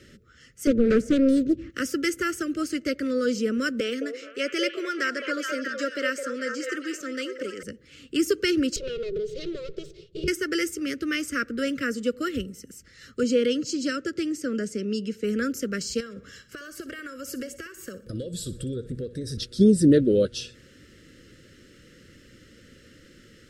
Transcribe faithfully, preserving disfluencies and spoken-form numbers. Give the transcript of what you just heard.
Segundo o CEMIG, a subestação possui tecnologia moderna e é telecomandada pelo centro de operação da distribuição da empresa. Isso permite manobras remotas e restabelecimento mais rápido em caso de ocorrências. O gerente de alta tensão da CEMIG, Fernando Sebastião, fala sobre a nova subestação. A nova estrutura tem potência de quinze megawatts.